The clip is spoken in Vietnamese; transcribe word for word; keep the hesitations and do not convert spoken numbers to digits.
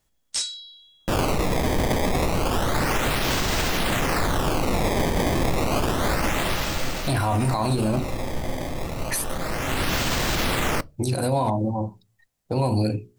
Cái hồn không còn gì nữa. Chỉ có thấy có hồn đúng không? Đúng không người?